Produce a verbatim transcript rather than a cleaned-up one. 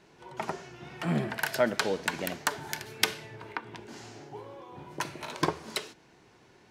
It's hard to pull at the beginning.